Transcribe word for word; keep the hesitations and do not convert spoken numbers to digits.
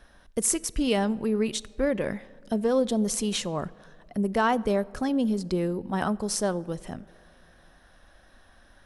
At six p m we reached Burdur, a village on the seashore, and the guide there claiming his due, my uncle settled with him.